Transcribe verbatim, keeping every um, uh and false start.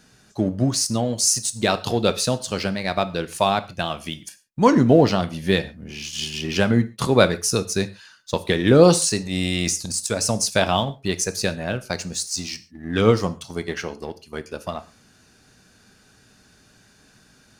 qu'au bout, sinon, si tu te gardes trop d'options, tu seras jamais capable de le faire puis d'en vivre. Moi, l'humour, j'en vivais. J'ai jamais eu de trouble avec ça, tu sais. Sauf que là, c'est des, c'est une situation différente puis exceptionnelle. Fait que je me suis dit, je- là, je vais me trouver quelque chose d'autre qui va être le fun.